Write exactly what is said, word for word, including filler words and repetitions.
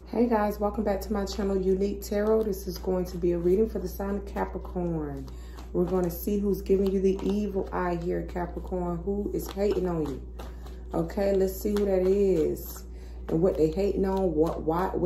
Hey guys, welcome back to my channel, Unique Tarot. This is going to be a reading for the sign of Capricorn. We're going to see who's giving you the evil eye here, Capricorn. Who is hating on you? Okay, let's see who that is and what they hating on. What? Why?